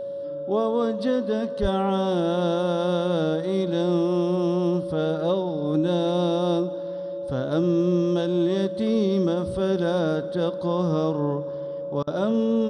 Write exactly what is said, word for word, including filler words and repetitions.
ووجدك عائلا فأغنى فأما اليتيم فلا تقهر وأما